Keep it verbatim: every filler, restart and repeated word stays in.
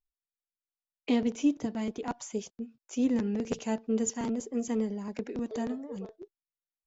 Er bezieht dabei die Absichten, Ziele und Möglichkeiten des Feindes in seiner Lagebeurteilung ein.